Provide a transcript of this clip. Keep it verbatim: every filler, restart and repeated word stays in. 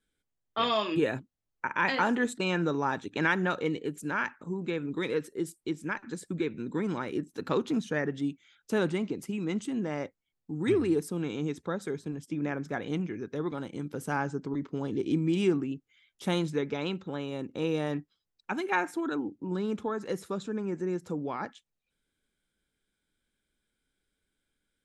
Um, yeah, I, and, I understand the logic, and I know, and it's not who gave them green. It's it's it's not just who gave them the green light. It's the coaching strategy. Taylor Jenkins, he mentioned that really mm-hmm. as soon as in his presser, as soon as Steven Adams got injured, that they were going to emphasize the three point. It immediately changed their game plan, and I think I sort of lean towards, as frustrating as it is to watch,